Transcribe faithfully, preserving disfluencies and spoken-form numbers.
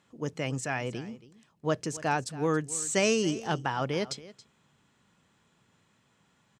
with anxiety? What does God's Word say about it?